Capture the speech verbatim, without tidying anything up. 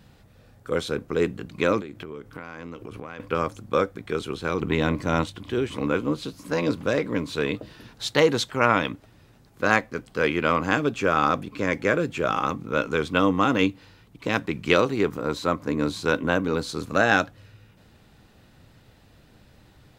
Of course, I pleaded guilty to a crime that was wiped off the book because it was held to be unconstitutional. There's no such thing as vagrancy. Status crime. The fact that uh, you don't have a job, you can't get a job, that there's no money, you can't be guilty of uh, something as uh, nebulous as that.